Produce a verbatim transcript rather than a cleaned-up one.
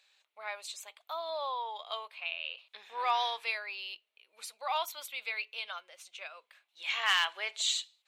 where I was just like, oh, okay. Mm-hmm. We're all very, we're all supposed to be very in on this joke. Yeah, which